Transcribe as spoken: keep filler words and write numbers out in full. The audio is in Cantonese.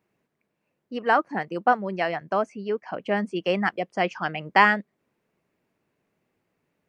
葉劉強調不滿有人多次要求將自己納入制裁名單